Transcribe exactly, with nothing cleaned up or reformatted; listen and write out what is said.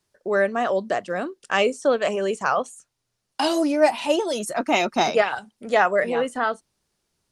we're in my old bedroom. I used to live at Haley's house. Oh, you're at Haley's. Okay, okay. Yeah. Yeah, we're at yeah. Haley's house.